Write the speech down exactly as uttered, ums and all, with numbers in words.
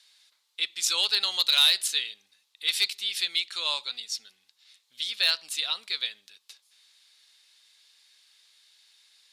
Episode Nummer dreizehn. Effektive Mikroorganismen. Wie werden sie angewendet?